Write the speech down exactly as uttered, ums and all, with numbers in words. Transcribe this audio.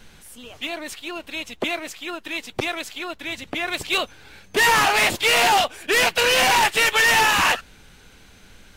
Первый скилл и третий, первый скилл и третий, первый скилл и третий, первый скилл, первый скилл и третий, блядь!